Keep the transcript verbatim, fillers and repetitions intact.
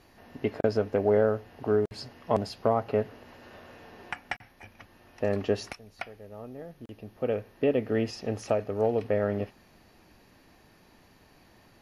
because of the wear grooves on the sprocket. Then just insert it on there. You can put a bit of grease inside the roller bearing if